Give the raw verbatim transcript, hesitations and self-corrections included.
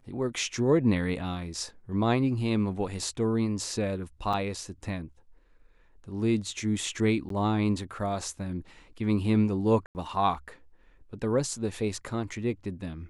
They were extraordinary eyes, reminding him of what historians said of Pius the Tenth. The lids drew straight lines across them, giving him the look of a hawk, but the rest of the face contradicted them.